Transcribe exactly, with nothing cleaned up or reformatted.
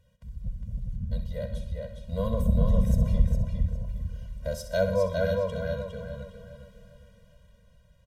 And yet, yet, none of none of these people, people has ever had